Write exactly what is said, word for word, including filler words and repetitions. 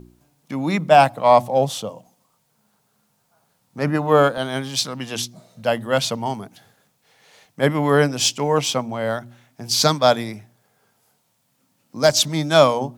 do we back off also? Maybe we're, and, and just let me just digress a moment. Maybe we're in the store somewhere and somebody lets me know